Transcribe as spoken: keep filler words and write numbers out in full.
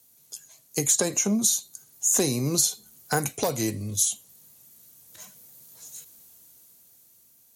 Extensions, themes, and plugins.